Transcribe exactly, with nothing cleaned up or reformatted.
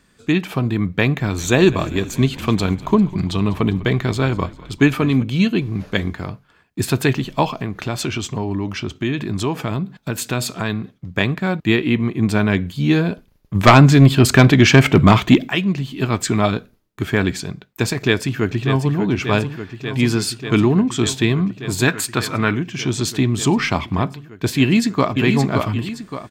Bild von dem Banker selber, jetzt nicht von seinen Kunden, sondern von dem Banker selber, das Bild von dem gierigen Banker, ist tatsächlich auch ein klassisches neurologisches Bild insofern, als dass ein Banker, der eben in seiner Gier wahnsinnig riskante Geschäfte macht, die eigentlich irrational gefährlich sind. Das erklärt sich wirklich neurologisch, weil dieses Belohnungssystem setzt das analytische System so schachmatt, dass die Risikoabwägung einfach nicht